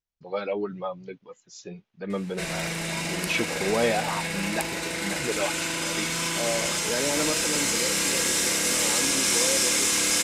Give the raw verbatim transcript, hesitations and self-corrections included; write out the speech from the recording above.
بغير أول ما بنكبر في السن، دايما بنبقى بنشوف هواية من ناحية إن إحنا لو إحنا صغيرين. اه يعني انا مثلا دلوقتي يعني انا عندي هوايه برضه